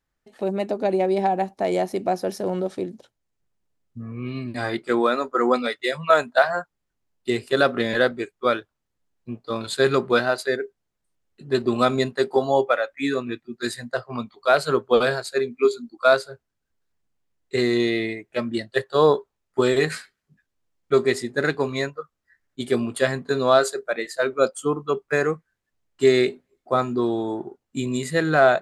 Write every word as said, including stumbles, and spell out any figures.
Después me tocaría viajar hasta allá si paso el segundo filtro. Mm, ay, qué bueno, pero bueno, ahí tienes una ventaja que es que la primera es virtual. Entonces lo puedes hacer desde un ambiente cómodo para ti, donde tú te sientas como en tu casa, lo puedes hacer incluso en tu casa, eh, que ambientes todo, pues lo que sí te recomiendo y que mucha gente no hace, parece algo absurdo, pero que cuando inicies la,